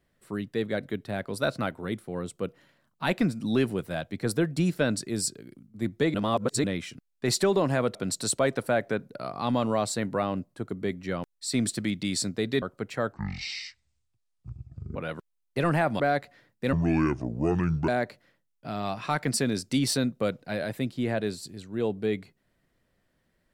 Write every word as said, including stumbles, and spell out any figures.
freak. They've got good tackles. That's not great for us, but I can live with that because their defense is the big nation. They still don't have a weapons, despite the fact that uh, Amon-Ra Saint Brown took a big jump. Seems to be decent. They did, but Chark, whatever. They don't have much back. They don't really have a running back. Uh, Hockenson is decent, but I, I think he had his, his real big